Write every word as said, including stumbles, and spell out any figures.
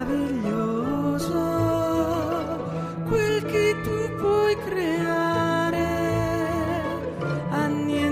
Meraviglioso quel che tu puoi creare.